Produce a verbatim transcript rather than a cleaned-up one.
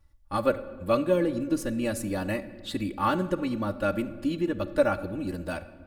அவர் வங்காள இந்து சந்நியாசியான ஸ்ரீ ஆனந்தமயி மாதாவின் தீவிர பக்தராகவும் இருந்தார்.